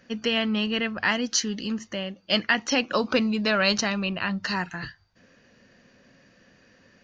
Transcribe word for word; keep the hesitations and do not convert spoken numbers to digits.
their negative attitude instead, and attacked openly the regime in Ankara.